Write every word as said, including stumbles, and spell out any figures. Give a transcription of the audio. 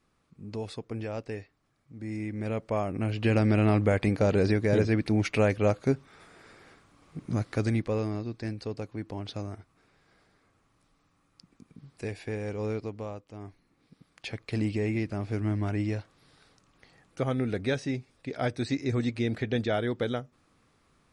ਦੋ ਸੌ ਪੰਜਾਹ 'ਤੇ ਵੀ ਮੇਰਾ ਪਾਰਟਨਰ ਜਿਹੜਾ ਮੇਰੇ ਨਾਲ ਬੈਟਿੰਗ ਕਰ ਰਿਹਾ ਸੀ ਉਹ ਕਹਿ ਰਿਹਾ ਸੀ ਵੀ ਤੂੰ ਸਟਰਾਈਕ ਰੱਖ, ਮੈਂ ਕਦੇ ਨਹੀਂ ਪਤਾ ਹੁੰਦਾ ਤੂੰ ਤਿੰਨ ਸੌ ਤੱਕ ਵੀ ਪਹੁੰਚ ਸਕਦਾ। ਅਤੇ ਫਿਰ ਉਹਦੇ ਤੋਂ ਬਾਅਦ ਤਾਂ ਛੱਕੇ ਲਈ ਗਈ ਗਈ ਤਾਂ ਫਿਰ ਮੈਂ ਮਾਰੀ ਗਿਆ। ਤੁਹਾਨੂੰ ਲੱਗਿਆ ਸੀ ਕਿ ਅੱਜ ਤੁਸੀਂ ਇਹੋ ਜਿਹੀ ਗੇਮ ਖੇਡਣ ਜਾ ਰਹੇ ਹੋ ਪਹਿਲਾਂ?